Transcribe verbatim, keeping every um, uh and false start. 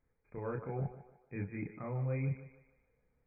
Historical is the only